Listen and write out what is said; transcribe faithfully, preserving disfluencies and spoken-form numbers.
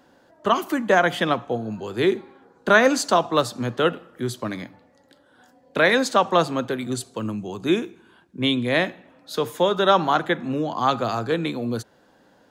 Profit டைரக்ஷனில் போகும்போது trial stop loss method use பண்ணுங்கள். Trial stop loss method use பண்ணும்போது நீங்கள் ஸோ ஃபர்தராக மார்க்கெட் மூவ் ஆக ஆக நீங்கள் உங்கள்